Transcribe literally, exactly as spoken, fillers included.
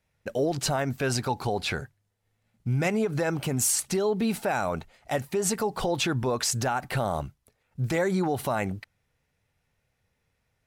Old-time physical culture. Many of them can still be found at physical culture books dot com. There you will find